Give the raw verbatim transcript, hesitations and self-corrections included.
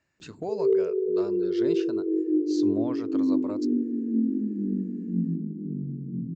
психолога данная женщина сможет разобраться.